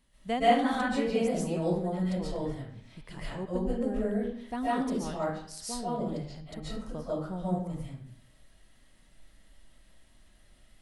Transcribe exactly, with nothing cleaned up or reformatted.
Then, then the hunter did as the old woman had told him. He cut open the bird, found its heart, swallowed it, and took the cloak home with him.